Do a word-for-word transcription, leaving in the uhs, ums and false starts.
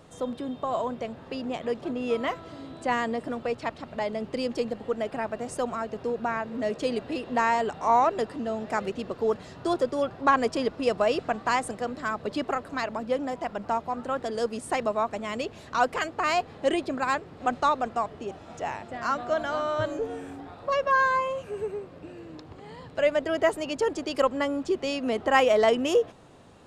สมจูนปอโอนแต่งปีเนี่ยโดยคดีนะจานในขนมไปชับชับใดหนึ่งเตรียมเชิงจะประกวดในคราวประเทศส้มเอาตัวตัวบ้านในเชลิพีได้หรอในขนมการวิธีประกวดตัวตัวตัวบ้านในเชลิพีเอาไว้ปันใต้สังคมทาวไปชื่อปรากฏมาบอกเยอะในแต่บรรทอความโตแต่เลือวิสัยบ่าวกันยานี้เอาขั้นใต้รีจำร้านบรรทอบรรทอติดจ้าเอาก้นอนบายบายปริมาตรเทสนิกชนจิติกรบนังจิติเมตรัยอะไรนี้